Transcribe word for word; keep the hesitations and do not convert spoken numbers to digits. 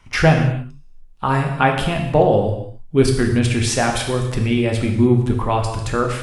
Trem, I, I can't bowl, whispered Mister Sapsworth to me as we moved across the turf.